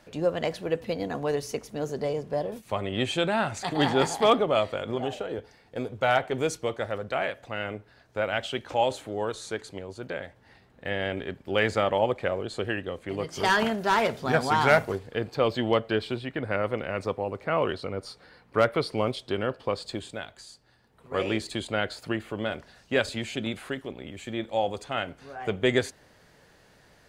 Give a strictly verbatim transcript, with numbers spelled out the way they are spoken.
Do you have an expert opinion on whether six meals a day is better? Funny you should ask. We just spoke about that. Let me show you. In the back of this book, I have a diet plan that actually calls for six meals a day. And it lays out all the calories. So here you go. If you An look Italian through. diet plan. Yes, wow. exactly. It tells you what dishes you can have and adds up all the calories. And it's breakfast, lunch, dinner, plus two snacks. Great. Or at least two snacks, three for men. Yes, you should eat frequently. You should eat all the time. Right. The biggest